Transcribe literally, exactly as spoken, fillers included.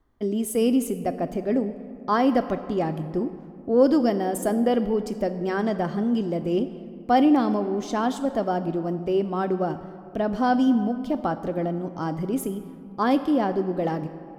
ಅಲ್ಲಿ ಸೇರಿಸಿದ್ದ ಕಥೆಗಳು ಆಯ್ದ ಪಟ್ಟಿಯಾಗಿದ್ದು, ಓದುಗನ ಸಂದರ್ಭೋಚಿತ ಜ್ಞಾನದ ಹಂಗಿಲ್ಲದೆ ಪರಿಣಾಮವು ಶಾಶ್ವತವಾಗಿರುವಂತೆ ಮಾಡುವ ಪ್ರಭಾವೀ ಮುಖ್ಯ ಪಾತ್ರಗಳನ್ನು ಆಧರಿಸಿ ಆಯ್ಕೆಯಾದವುಗಳಾಗಿವೆ.